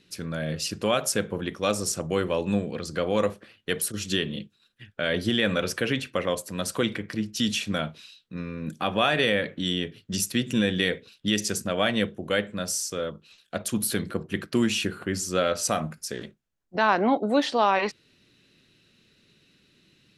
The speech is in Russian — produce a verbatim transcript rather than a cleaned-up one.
Твенная ситуация повлекла за собой волну разговоров и обсуждений. Э, Елена, расскажите, пожалуйста, насколько критична м, авария и действительно ли есть основания пугать нас э, отсутствием комплектующих из-за санкций? Да, ну вышла